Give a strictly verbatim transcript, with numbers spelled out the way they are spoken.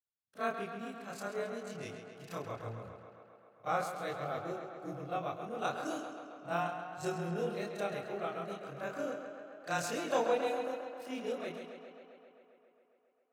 ट्राफिकनि थासारियानो दिनै गिथाव बाथावमोन। बास ड्राइभाराबो गुबुन लामाखौनो लाखो ना जोंनोनो लेट जानायखौ लानानै खोन्थाखो, गासै दावबायनायावनो थैनो बायदि।